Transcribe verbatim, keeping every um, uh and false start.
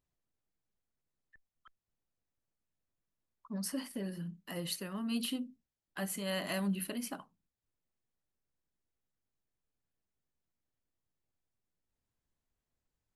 Com certeza. É extremamente, assim, é, é um diferencial.